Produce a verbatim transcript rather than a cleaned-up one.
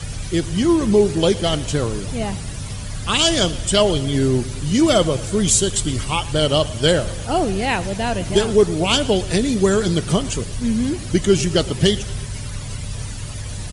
If you remove Lake Ontario, yeah. I am telling you, you have a three sixty hotbed up there. Oh, yeah, without a doubt. That would rival anywhere in the country. Mm-hmm. Because you've got the Patriots.